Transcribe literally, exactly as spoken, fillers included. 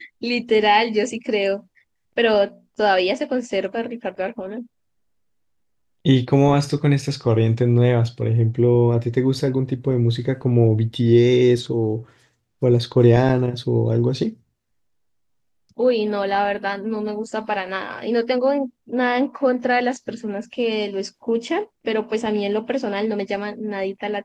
Literal, yo sí creo. Pero todavía se conserva Ricardo Arjona. ¿Y cómo vas tú con estas corrientes nuevas? Por ejemplo, ¿a ti te gusta algún tipo de música como B T S o, o las coreanas o algo así? Uy, no, la verdad no me gusta para nada. Y no tengo en- nada en contra de las personas que lo escuchan, pero pues a mí en lo personal no me llama nadita la